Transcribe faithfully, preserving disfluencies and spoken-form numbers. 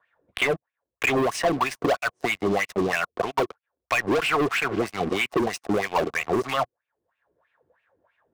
Кем приглашал быстро отсоединять мой от трубок, поддерживавший в узел деятельность моего организма,